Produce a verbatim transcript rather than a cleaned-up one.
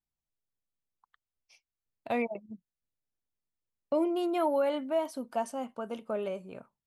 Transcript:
Ok. Un niño vuelve a su casa después del colegio.